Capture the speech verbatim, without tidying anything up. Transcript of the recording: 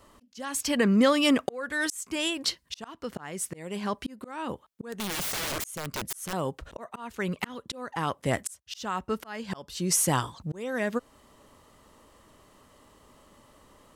Just hit a million orders stage? Shopify's there to help you grow. Whether you're selling scented soap or offering outdoor outfits, Shopify helps you sell wherever.